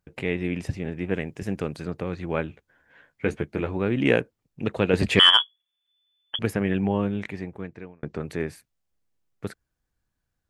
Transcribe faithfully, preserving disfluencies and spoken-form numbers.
que hay civilizaciones diferentes, entonces no todo es igual respecto a la jugabilidad, lo cual hace chévere, pues también el modo en el que se encuentre uno. Entonces, pues